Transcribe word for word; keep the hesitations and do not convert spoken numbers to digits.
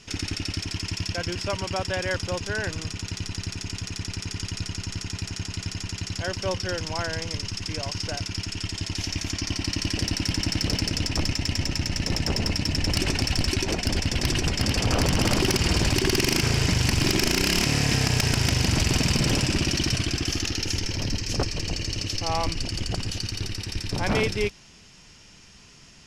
Gotta do something about that air filter and air filter and wiring and be all set. Um, I made the